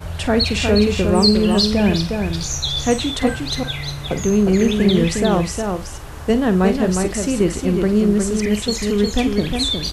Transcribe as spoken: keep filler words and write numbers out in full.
Try to show you the wrong you have done. Had you taught you about doing anything yourselves, then I might have succeeded in bringing Missus Mitchell to repentance.